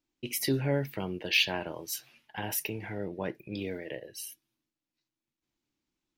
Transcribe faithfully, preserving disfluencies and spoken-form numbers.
Speaks to her from the shadows, asking her what year it is.